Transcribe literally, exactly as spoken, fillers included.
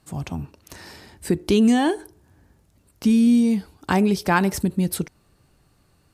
Verantwortung. Für Dinge, die eigentlich gar nichts mit mir zu tun haben.